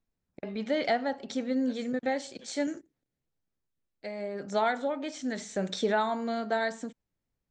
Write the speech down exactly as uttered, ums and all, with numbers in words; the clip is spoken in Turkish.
Ya bir de evet iki bin yirmi beş için e, zar zor geçinirsin. Kira mı dersin,